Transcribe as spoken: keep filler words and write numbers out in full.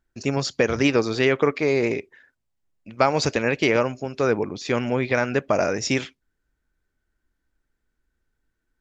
sentimos perdidos. O sea, yo creo que vamos a tener que llegar a un punto de evolución muy grande para decir,